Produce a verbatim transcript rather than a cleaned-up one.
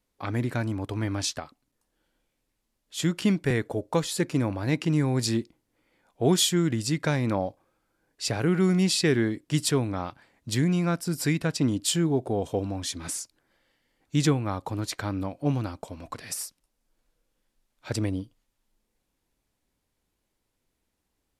アメリカに求めました。習近平国家主席の招きに応じ、欧州理事会のシャルル・ミシェル議長がじゅうにがつついたちに中国を訪問します。以上がこの時間の主な項目です。はじめに、